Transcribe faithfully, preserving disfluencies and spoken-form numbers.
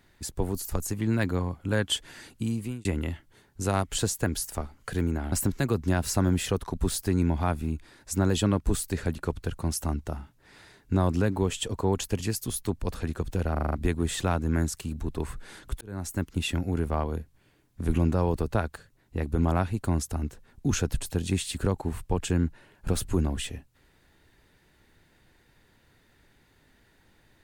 z powództwa cywilnego, lecz i więzienie za przestępstwa kryminalne. Następnego dnia w samym środku pustyni Mojave znaleziono pusty helikopter Konstanta. Na odległość około czterdziestu stóp od helikoptera biegły ślady męskich butów, które następnie się urywały. Wyglądało to tak, jakby Malachi Konstant uszedł czterdzieści kroków, po czym rozpłynął się.